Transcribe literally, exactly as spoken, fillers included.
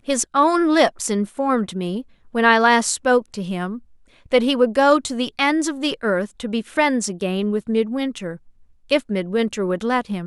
His own lips informed me, when I last spoke to him, that he would go to the ends of the earth to be friends again with Midwinter, if Midwinter would let him.